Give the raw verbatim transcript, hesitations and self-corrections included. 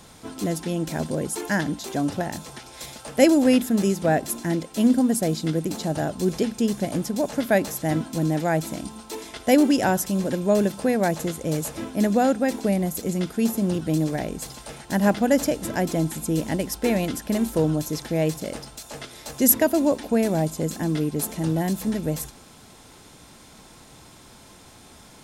Lesbian Cowboys and John Clare. They will read from these works and, in conversation with each other, will dig deeper into what provokes them when they're writing. They will be asking what the role of queer writers is in a world where queerness is increasingly being erased, and how politics, identity and experience can inform what is created. Discover what queer writers and readers can learn from the risk